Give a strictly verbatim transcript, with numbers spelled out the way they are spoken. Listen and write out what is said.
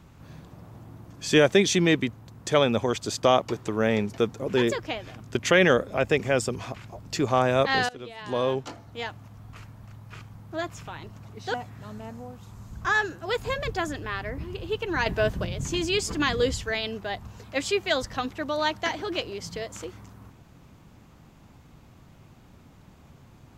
See, I think she may be telling the horse to stop with the reins. The, the, That's okay, though. The trainer, I think, has them too high up oh, instead of yeah. low. Yep. Well, that's fine. Is that on that horse? Um, with him, it doesn't matter. He can ride both ways. He's used to my loose rein, but if she feels comfortable like that, he'll get used to it, see?